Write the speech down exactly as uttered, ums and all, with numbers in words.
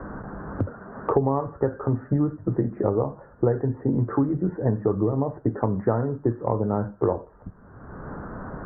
Commands get confused with each other, latency increases, and your grammars become giant disorganized blobs.